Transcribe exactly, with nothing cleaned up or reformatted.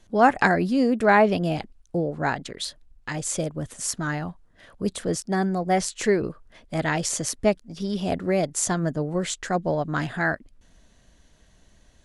"What are you driving at, Old Rogers?" I said with a smile, which was none the less true that I suspected he had read some of the worst trouble of my heart.